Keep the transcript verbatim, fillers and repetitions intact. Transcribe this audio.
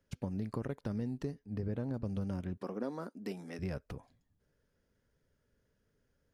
responde incorrectamente, deberán abandonar el programa de inmediato.